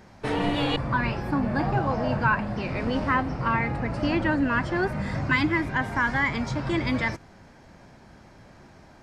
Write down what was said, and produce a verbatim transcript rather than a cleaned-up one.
Alright, so look at what we got here. We have our Tortilla Joe's nachos. Mine has asada and chicken, and Jeff's